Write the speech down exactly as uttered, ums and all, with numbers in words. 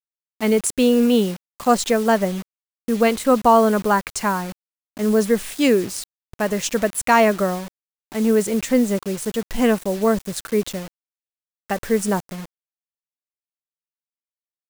And it's being me, Kostya Levin, who went to a ball in a black tie, and was refused by the Strubetskaya girl, and who is intrinsically such a pitiful, worthless creature. That proves nothing.